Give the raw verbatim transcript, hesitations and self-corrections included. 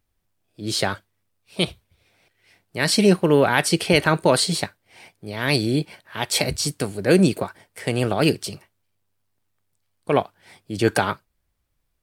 伊想，嘿，让稀里呼噜也去开一趟保险箱，让伊也吃一记大头年瓜，肯定老有劲个。过咯，伊就讲，